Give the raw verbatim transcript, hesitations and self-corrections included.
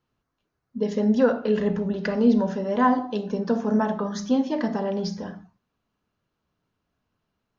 Defendió el republicanismo federal e intentó formar consciencia catalanista.